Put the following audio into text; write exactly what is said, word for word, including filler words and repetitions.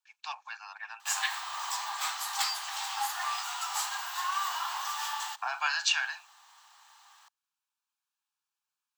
Pintor, pues, adelante. Ah, me parece chévere.